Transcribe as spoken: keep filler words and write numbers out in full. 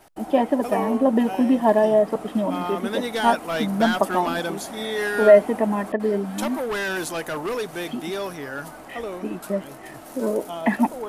कैसे बताया, मतलब बिल्कुल भी हरा या ऐसा कुछ नहीं होना चाहिए। um, and then you got like bathroom items here. तो वैसे टमाटर ले लेंगे। Tupperware is like a really big deal here. Hello. ठीक है। तो